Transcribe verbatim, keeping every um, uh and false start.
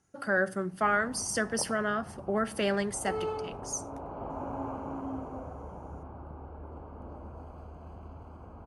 Occur from farms, surface runoff, or failing septic tanks.